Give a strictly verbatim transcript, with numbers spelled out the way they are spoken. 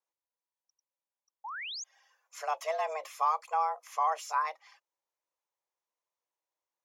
Flottille mit Faulknor, Forsyth